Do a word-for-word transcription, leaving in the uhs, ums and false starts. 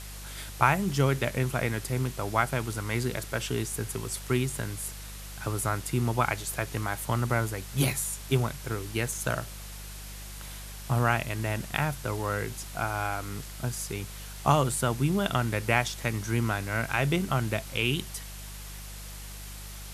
But I enjoyed their in-flight entertainment. The Wi-Fi was amazing, especially since it was free. Since I was on T-Mobile, I just typed in my phone number. I was like, yes, it went through. Yes, sir. Alright, and then afterwards, um, let's see. Oh, so we went on the Dash ten Dreamliner. I've been on the eight.